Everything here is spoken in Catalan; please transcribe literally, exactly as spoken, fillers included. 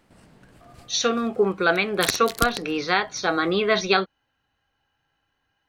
Són un complement de sopes, guisats, amanides i altres.